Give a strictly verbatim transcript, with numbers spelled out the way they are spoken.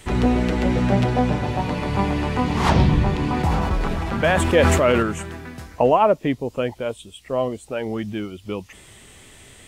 Bass Cat trailers, a lot of people think that's the strongest thing we do is build